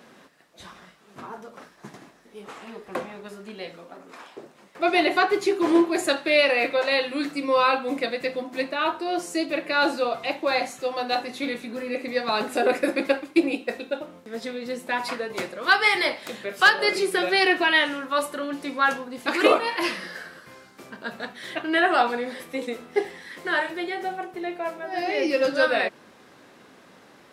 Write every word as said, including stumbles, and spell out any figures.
Ciao, vado. Io, io con la mia cosa di Lego vado. Va bene, fateci comunque sapere qual è l'ultimo album che avete completato. Se per caso è questo, mandateci le figurine che vi avanzano, che dobbiamo finirlo. Ti facevo i gestacci da dietro. Va bene, fateci sapere qual è il vostro ultimo album di figurine. Non eravamo rimasti lì. No, ero impegnata a farti le corna da dietro. Eh, io l'ho già detto.